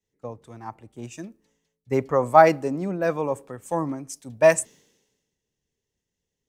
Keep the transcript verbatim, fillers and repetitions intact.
to an application. They provide the new level of performance to best